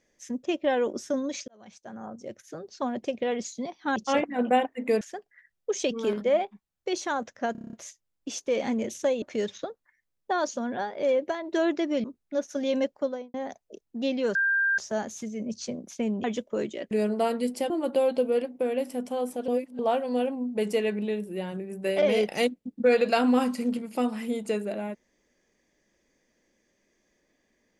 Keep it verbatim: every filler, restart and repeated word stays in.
Şimdi tekrar o ısınmış lavaştan alacaksın. Sonra tekrar üstüne harç Aynen ben de gör. yapacaksın. Bu şekilde beş altı kat işte hani sayı yapıyorsun. Daha sonra e, ben dörde bölüyorum. Nasıl yemek kolayına geliyorsa sizin için senin harcı koyacak. Biliyorum daha önce hiç yapmadım ama dörde bölüp böyle çatal sarı koyuyorlar. Umarım becerebiliriz yani biz de yemeği. Evet. En böyle lahmacun gibi falan yiyeceğiz herhalde.